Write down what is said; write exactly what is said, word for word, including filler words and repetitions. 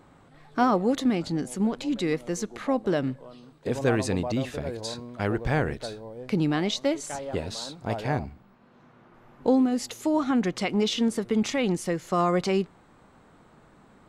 Ah, water maintenance. And what do you do if there's a problem? If there is any defect, I repair it. Can you manage this? Yes, I can. Almost four hundred technicians have been trained so far at A